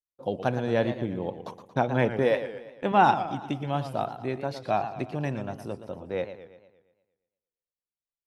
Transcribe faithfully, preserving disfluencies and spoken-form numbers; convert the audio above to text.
お金のやりくりを考えて、で、まあ、行ってきました。で、確か、で、去年の夏だったので、